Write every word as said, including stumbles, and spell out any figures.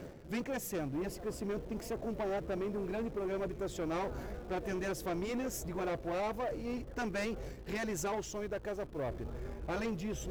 vem crescendo. E esse crescimento tem que ser acompanhado também de um grande programa habitacional para atender as famílias de Guarapuava e também realizar o sonho da casa própria. Além disso,